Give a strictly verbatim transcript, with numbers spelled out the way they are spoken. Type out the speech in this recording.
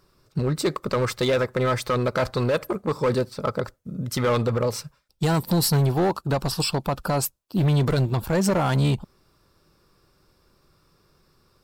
мультик? Потому что я так понимаю, что он на Cartoon Network выходит, а как до тебя он добрался? Я наткнулся на него, когда послушал подкаст имени Брэндона Фрейзера. Они